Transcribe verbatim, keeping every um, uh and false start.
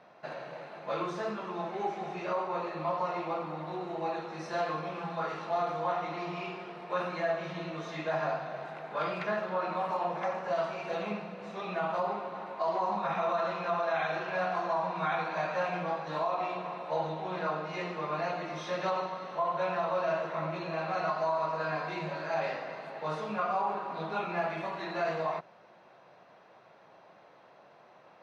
ويسن الوقوف في أول المطر والوضوء والاغتسال منه وإخراج رحله وثيابه ليصيبها. وإن كثر المطر حتى خيف منه سن قول اللهم حوالينا ولا علينا، اللهم على الآكام والضراب وبطون الأودية ومنابت الشجر، ربنا ولا تحملنا ما لا طاقة لنا به الآية. وسن قول مطرنا بفضل الله ورحمته.